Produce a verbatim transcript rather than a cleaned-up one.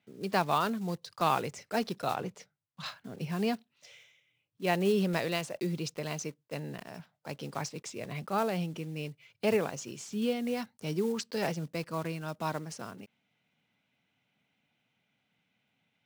mitä vaan, mutta kaalit, kaikki kaalit. Oh, ne on ihania. Ja niihin mä yleensä yhdistelen sitten kaikkiin kasviksi ja näihin kaaleihinkin niin erilaisia sieniä ja juustoja, esimerkiksi pecorinoa ja parmesaania.